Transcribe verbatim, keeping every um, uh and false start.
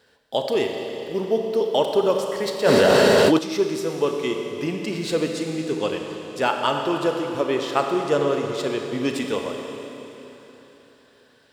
অতএব পূর্বোক্ত অর্থোডক্স খ্রিস্টানরা পঁচিশে ডিসেম্বরকে দিনটি হিসাবে চিহ্নিত করেন, যা আন্তর্জাতিকভাবে সাতই জানুয়ারি হিসাবে বিবেচিত হয়।